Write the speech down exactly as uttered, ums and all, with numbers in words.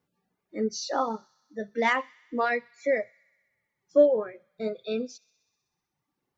and saw the black marked shirt forward an inch.